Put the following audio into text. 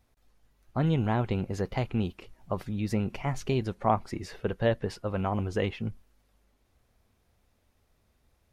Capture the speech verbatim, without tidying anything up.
Onion routing is a technique of using cascades of proxies for the purpose of anonymization.